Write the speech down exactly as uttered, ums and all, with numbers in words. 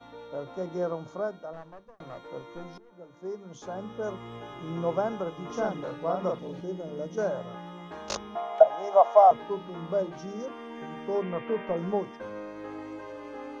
perché era un freddo alla Madonna, perché giù al film sempre in novembre-dicembre, quando poteva in leggera. Aveva fatto tutto un bel giro intorno a tutto il mucchio.